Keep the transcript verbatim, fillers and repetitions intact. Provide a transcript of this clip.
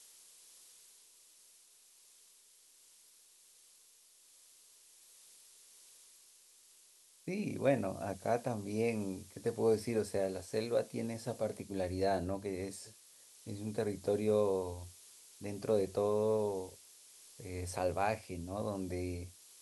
Sí, bueno, acá también, ¿qué te puedo decir? O sea, la selva tiene esa particularidad, ¿no? Que es, es un territorio dentro de todo eh, salvaje, ¿no? Donde